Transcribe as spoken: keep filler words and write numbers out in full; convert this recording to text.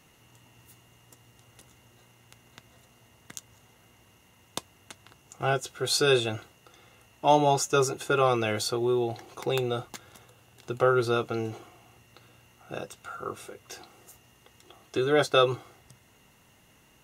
That's precision. Almost doesn't fit on there, so we will clean the the burrs up, and that's perfect. Do the rest of them.